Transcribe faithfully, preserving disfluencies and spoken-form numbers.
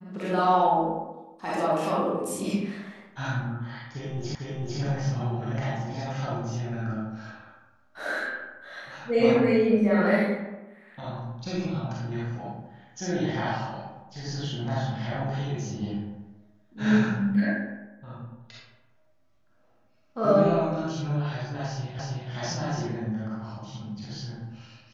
不知道还叫跳楼机。对，你这个你这个很喜欢我，我的感觉就像跳楼机的那个，没嗯没印象哎。嗯，最近好像特别火，这个也还好，就是属于那种还 OK 的级别。嗯，嗯，不过要呃，要听的话，还是那些那些还是那几个人的歌好听，就是